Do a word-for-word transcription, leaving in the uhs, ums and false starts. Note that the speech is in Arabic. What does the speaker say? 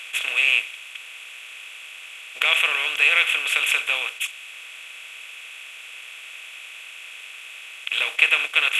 اسمه ايه؟ جعفر العمدة. ايه رايك في المسلسل دوت؟ لو كده ممكن اتفرج